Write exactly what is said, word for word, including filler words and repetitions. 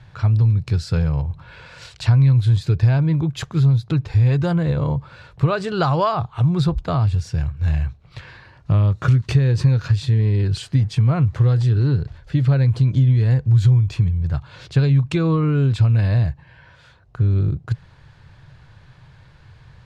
감동 느꼈어요. 장영순 씨도 대한민국 축구 선수들 대단해요. 브라질 나와 안 무섭다 하셨어요. 네. 어, 그렇게 생각하실 수도 있지만 브라질 피파 랭킹 일 위의 무서운 팀입니다. 제가 육 개월 전에 그, 그